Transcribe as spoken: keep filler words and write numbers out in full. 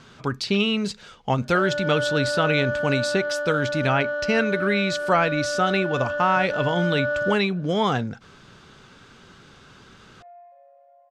For teens, on Thursday, mostly sunny and twenty-six. Thursday night, ten degrees. Friday, sunny with a high of only twenty-one.